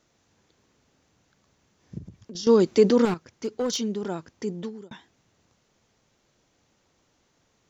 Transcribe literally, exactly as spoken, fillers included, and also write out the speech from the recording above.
джой ты дурак ты очень дурак ты дура